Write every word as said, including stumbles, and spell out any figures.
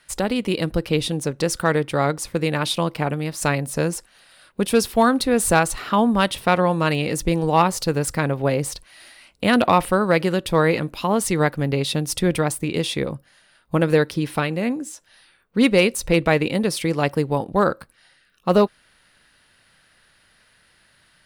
studied the implications of discarded drugs for the National Academy of Sciences, which was formed to assess how much federal money is being lost to this kind of waste and offer regulatory and policy recommendations to address the issue. One of their key findings? Rebates paid by the industry likely won't work. Although